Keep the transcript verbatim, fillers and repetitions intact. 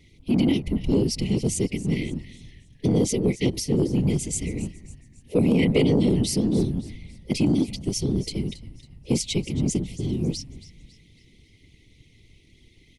He did not propose to have a second man, unless it were absolutely necessary, for he had been alone so long that he loved the solitude, his chickens and flowers.